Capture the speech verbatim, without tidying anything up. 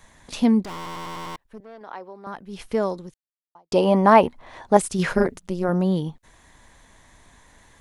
him die, for then I will not be filled with day and night, lest he hurt thee or me.